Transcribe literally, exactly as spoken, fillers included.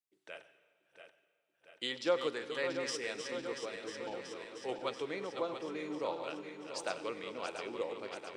Il gioco del tennis è antico quanto il mondo, o quantomeno quanto l'Europa, stando almeno all'Europa che